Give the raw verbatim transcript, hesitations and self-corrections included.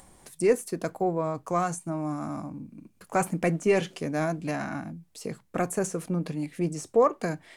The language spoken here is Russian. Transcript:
в детстве такого классного, классной поддержки, да, для всех процессов внутренних в виде спорта,